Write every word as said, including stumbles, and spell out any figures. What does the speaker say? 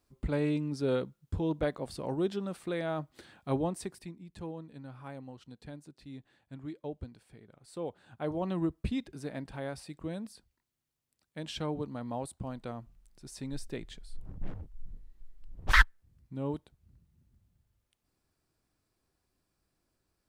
playing the pullback of the original flare, a one sixteen E-tone in a higher motion intensity, and reopen the fader. So I want to repeat the entire sequence and show with my mouse pointer the single stages. Note,